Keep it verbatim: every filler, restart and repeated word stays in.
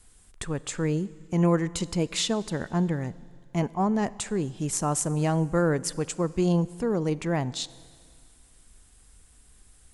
to a tree in order to take shelter under it, and on that tree he saw some young birds which were being thoroughly drenched.